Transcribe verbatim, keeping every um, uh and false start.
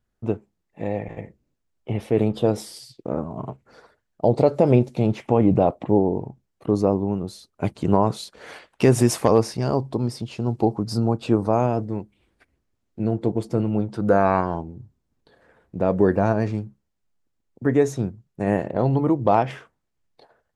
é, referente às, a, a um tratamento que a gente pode dar pro, pros alunos aqui nós, que às vezes fala assim, ah, eu tô me sentindo um pouco desmotivado, não tô gostando muito da, da abordagem, porque assim, é, é um número baixo